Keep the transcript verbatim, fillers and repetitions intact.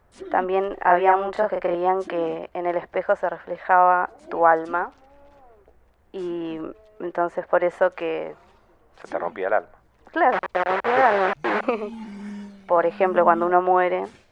También había muchos que creían que en el espejo se reflejaba tu alma, y entonces por eso que... Se te rompía el alma. Claro, se te rompía el alma. Por ejemplo, cuando uno muere,